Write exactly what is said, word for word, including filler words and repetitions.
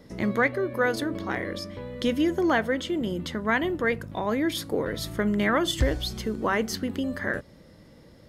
and breaker grows or pliers give you the leverage you need to run and break all your scores from narrow strips to wide sweeping curves.